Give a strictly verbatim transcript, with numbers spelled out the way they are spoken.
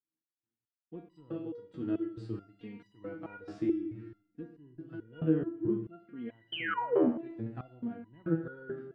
What's up? Welcome to another episode of the Gangster Rap Odyssey. This is another ruthless reaction to an album I've never heard.